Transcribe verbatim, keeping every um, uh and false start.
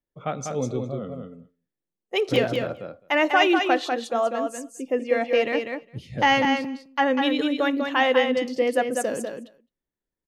Hot and Soul until home. Thank you. Thank you. And I thought you'd question its relevance because you're a hater. Yeah. And I'm immediately going to tie it into today's episode.